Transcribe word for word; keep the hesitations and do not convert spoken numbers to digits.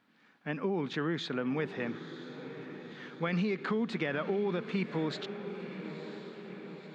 and all Jerusalem with him. When he had called together all the peoples